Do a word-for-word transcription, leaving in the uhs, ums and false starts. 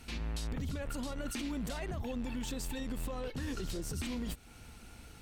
Bin ich mehr zu Hand als du in deiner Runde, du scheiß Pflegefall. Ich weiß, dass du mich